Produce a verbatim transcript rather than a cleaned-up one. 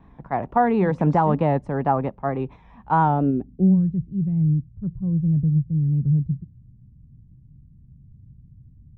Democratic Party or some delegates or a delegate party, um, or just even proposing a business in your neighborhood to be